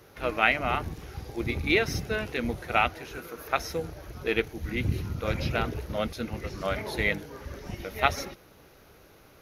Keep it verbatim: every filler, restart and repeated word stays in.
Weimar, wo die erste demokratische Verfassung der Republik Deutschland neunzehnhundertneunzehn verfasst